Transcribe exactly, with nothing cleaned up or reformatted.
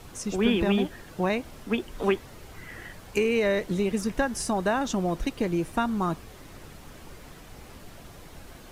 si je oui, peux me permettre. Oui, ouais. oui, oui. Et euh, les résultats du sondage ont montré que les femmes manquaient